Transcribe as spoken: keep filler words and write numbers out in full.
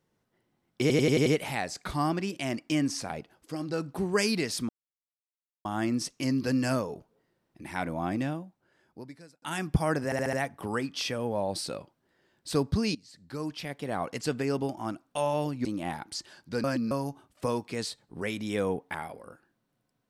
It, it has comedy and insight from the greatest minds in the know. And how do I know? Well, because I'm part of that, that great show also. So please go check it out. It's available on all your apps. The No Focus Radio Hour.